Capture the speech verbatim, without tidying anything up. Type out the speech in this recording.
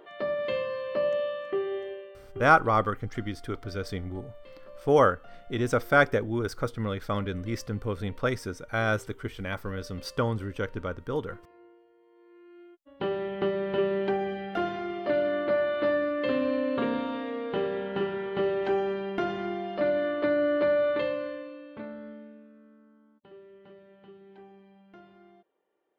That Robert contributes to it possessing Wu. four. It is a fact that Wu is customarily found in least imposing places, as the Christian aphorism, stones rejected by the builder.